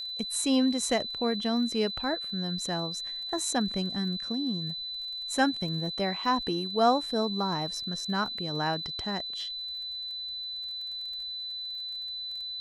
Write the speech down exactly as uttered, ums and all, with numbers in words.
It seemed to set poor Jonesy apart from themselves as something unclean, something that their happy, well-filled lives must not be allowed to touch.